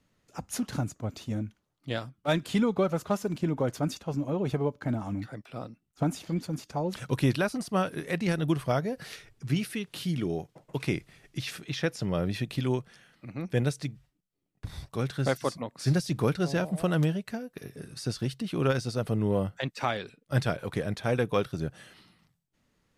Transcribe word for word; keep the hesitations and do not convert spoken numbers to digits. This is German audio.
abzutransportieren. Ja. Weil ein Kilo Gold, was kostet ein Kilo Gold? zwanzigtausend Euro? Ich habe überhaupt keine Ahnung. Kein Plan. zwanzig, fünfundzwanzigtausend? Okay, lass uns mal, Eddie hat eine gute Frage. Wie viel Kilo, okay, ich, ich schätze mal, wie viel Kilo, mhm. wenn das die Goldreserven, sind das die Goldreserven oh. von Amerika? Ist das richtig oder ist das einfach nur? Ein Teil. Ein Teil, okay, ein Teil der Goldreserven.